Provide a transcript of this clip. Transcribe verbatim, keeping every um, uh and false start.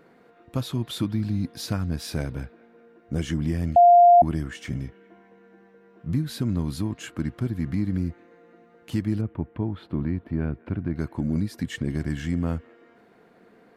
pa so obsodili same sebe na življenje v revščini. Bil sem navzoč pri prvi Birmi, ki je bila po pol stoletja trdega komunističnega režima